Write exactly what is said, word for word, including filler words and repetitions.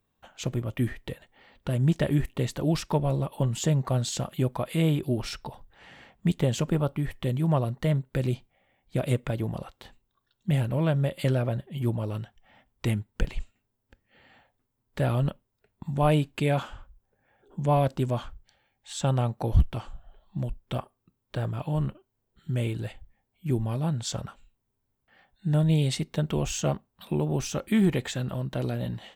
sopivat yhteen? Tai mitä yhteistä uskovalla on sen kanssa, joka ei usko? Miten sopivat yhteen Jumalan temppeli ja epäjumalat? Mehän olemme elävän Jumalan temppeli. Tämä on vaikea, vaativa sanankohta, mutta tämä on meille Jumalan sana. No niin, sitten tuossa luvussa yhdeksän on tällainen